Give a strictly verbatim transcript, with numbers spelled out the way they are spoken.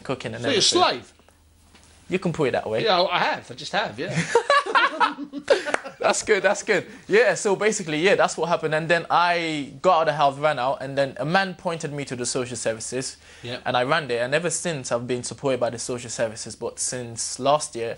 cooking and so everything. So you're a slave? You can put it that way. Yeah, I have. I just have, yeah. That's good, that's good. Yeah, so basically, yeah, that's what happened. And then I got out of the house, ran out, and then a man pointed me to the social services. Yeah. And I ran there. And ever since, I've been supported by the social services. But since last year,